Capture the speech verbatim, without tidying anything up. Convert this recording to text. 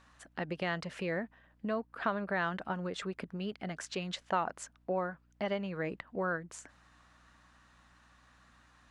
I began to fear, no common ground on which we could meet and exchange thoughts, or, at any rate, words.